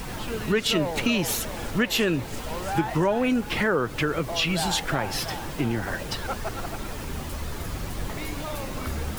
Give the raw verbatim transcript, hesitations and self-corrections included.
rich in peace, rich in the growing character of Jesus Christ in your heart.